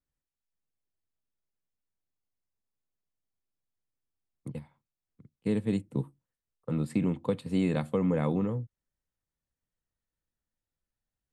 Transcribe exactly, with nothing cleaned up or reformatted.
Ya. ¿Qué preferís tú? ¿Conducir un coche así de la Fórmula uno